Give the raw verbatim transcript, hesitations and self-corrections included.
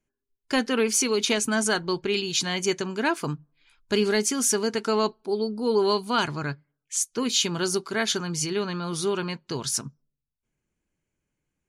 который всего час назад был прилично одетым графом, превратился в этакого полуголого варвара с тощим, разукрашенным зелеными узорами торсом.